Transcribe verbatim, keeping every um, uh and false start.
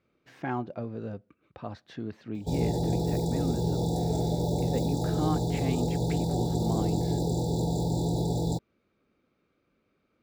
found over the past two or three years doing tech minimalism is that you can't change people's minds.